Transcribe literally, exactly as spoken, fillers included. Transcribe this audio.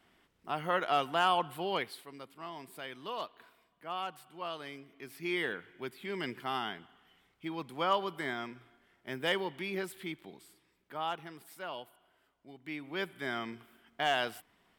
I heard a loud voice from the throne say, "Look, God's dwelling is here with humankind. He will dwell with them, and they will be his peoples. God himself will be with them as